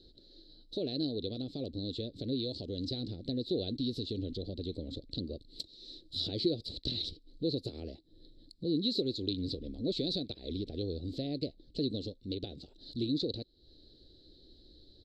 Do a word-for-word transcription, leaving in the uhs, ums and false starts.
后来呢，我就帮他发了朋友圈，反正也有好多人加他。但是做完第一次宣传之后，他就跟我说：“腾哥，还是要做代理。”我说：“咋嘞？”我说：“你说的做零售的嘛，我宣传代理，大家会很反感。”他就跟我说：“没办法，零售它。”